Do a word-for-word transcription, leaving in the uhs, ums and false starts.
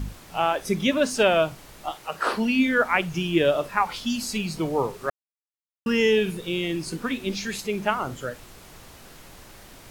uh, to give us a, a clear idea of how he sees the world. Right? We live in some pretty interesting times right now.